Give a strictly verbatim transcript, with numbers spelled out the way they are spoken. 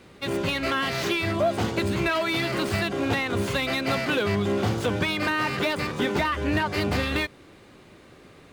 It's in my shoes. It's no use to sitting and singing the blues. So be my guest. You've got nothing to lose.